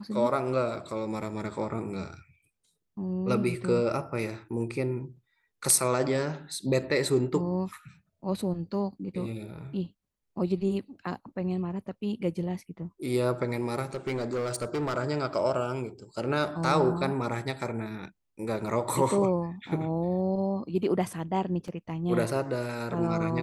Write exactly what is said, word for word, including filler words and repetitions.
Ke maksudnya? orang enggak, kalau marah-marah ke orang enggak. Oh Lebih gitu. ke apa ya? Mungkin kesel aja, bete, suntuk. Oh, oh suntuk gitu. Iya. Ih, oh jadi ah, pengen marah tapi gak jelas gitu. Iya, pengen marah tapi nggak jelas. Tapi marahnya nggak ke orang gitu. Karena tahu kan Oh, marahnya karena nggak ngerokok. itu. Oh, jadi udah sadar nih ceritanya. Udah sadar Kalau marahnya